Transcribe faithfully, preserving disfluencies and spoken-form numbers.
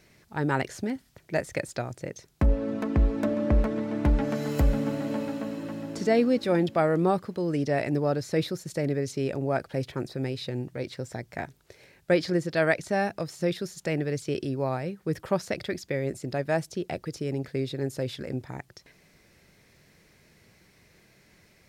I'm Alex Smith. Let's get started. Today we're joined by a remarkable leader in the world of social sustainability and workplace transformation, Rachel Sadka. Rachel is a Director of Social Sustainability at E Y with cross-sector experience in diversity, equity and inclusion and social impact.